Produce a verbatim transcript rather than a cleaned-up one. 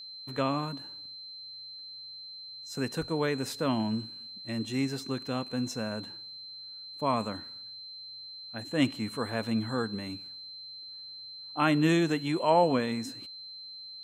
God. So they took away the stone, and Jesus looked up and said, Father, I thank you for having heard me. I knew that you always